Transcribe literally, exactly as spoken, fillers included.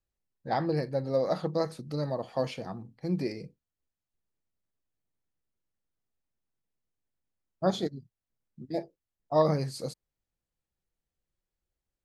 يا عم ده أنا لو آخر بلد في الدنيا ما اروحهاش يا عم، هند ايه؟ ماشي. لا. اه هي س-